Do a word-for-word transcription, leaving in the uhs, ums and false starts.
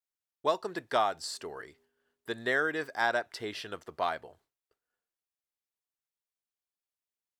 Welcome to God's Story, the narrative adaptation of the Bible.